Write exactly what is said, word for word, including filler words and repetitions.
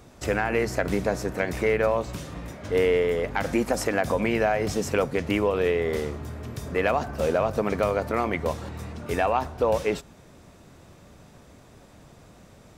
Nacionales, artistas extranjeros, eh, artistas en la comida, ese es el objetivo de, del Abasto, del Abasto Mercado Gastronómico. El Abasto es